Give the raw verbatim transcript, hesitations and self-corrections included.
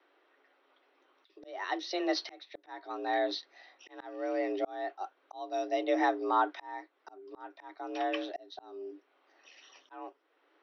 But yeah, I've seen this texture pack on theirs, and I really enjoy it. Uh, although they do have mod pack, a mod pack on theirs. It's um, I don't,